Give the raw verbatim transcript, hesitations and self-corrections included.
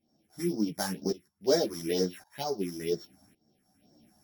who we bank with, where we live, how we live,